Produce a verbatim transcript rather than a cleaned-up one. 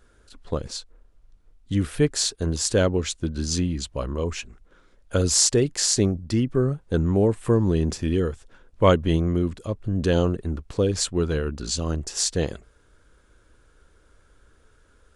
place. You fix and establish the disease by motion. As stakes sink deeper and more firmly into the earth by being moved up and down in the place where they are designed to stand.